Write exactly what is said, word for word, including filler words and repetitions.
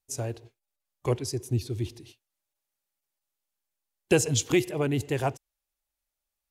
Zeit, Gott ist jetzt nicht so wichtig. Das entspricht aber nicht der Rat